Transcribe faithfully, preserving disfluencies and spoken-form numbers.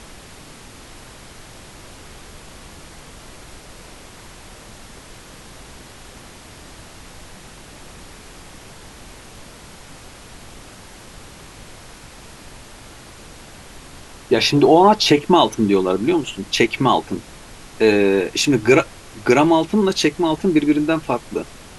Ya şimdi ona çekme altın diyorlar, biliyor musun? Çekme altın. Ee, şimdi gra- gram altınla çekme altın birbirinden farklı.